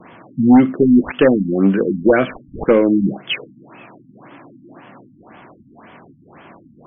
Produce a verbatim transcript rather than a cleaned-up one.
you can stand just so much.